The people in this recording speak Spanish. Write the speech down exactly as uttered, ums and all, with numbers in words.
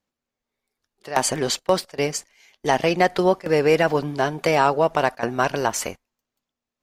Tras los postres, la reina tuvo que beber abundante agua para calmar la sed.